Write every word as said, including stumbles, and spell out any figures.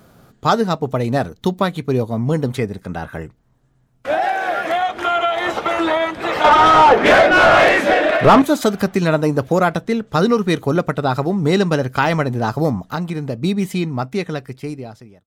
பாதுகாப்பு படையினர் துப்பாக்கி பிரயோகம் மீண்டும் செய்திருக்கின்றார்கள். ரம்சஸ் சதுக்கத்தில் நடந்த இந்த போராட்டத்தில் பதினோரு பேர் கொல்லப்பட்டதாகவும் மேலும் பலர் காயமடைந்ததாகவும் அங்கிருந்த பிபிசியின் மத்திய கிழக்கு செய்தி ஆசிரியர்